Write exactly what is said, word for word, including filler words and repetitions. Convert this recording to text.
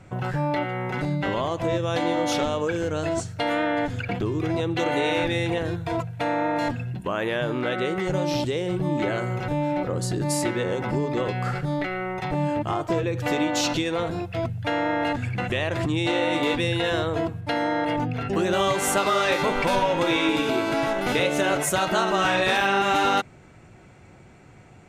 Вот и Ванюша вырос, дурнем дурней меня. Ваня на день рождения просит себе гудок от электричкина верхние ебеня. Выдался май пуховый, бесятся тополя.